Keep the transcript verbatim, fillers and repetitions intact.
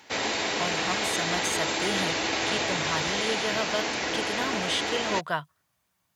और हम समझ सकते हैं कि तुम्हारे लिए यह वक्त कितना मुश्किल होगा।